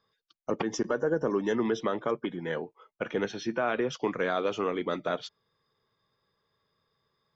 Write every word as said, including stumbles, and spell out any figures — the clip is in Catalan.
Al Principat de Catalunya només manca el Pirineu, perquè necessita àrees conreades on alimentar-se.